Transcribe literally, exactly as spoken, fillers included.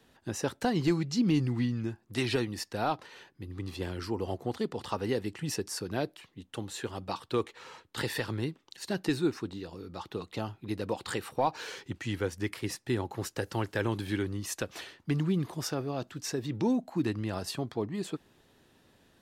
un certain Yehudi Menuhin, déjà une star. Menuhin vient un jour le rencontrer pour travailler avec lui cette sonate. Il tombe sur un Bartók très fermé. C'est un taiseux, faut dire, Bartók. Hein. Il est d'abord très froid, et puis il va se décrisper en constatant le talent de violoniste. Menuhin conservera toute sa vie beaucoup d'admiration pour lui, et ce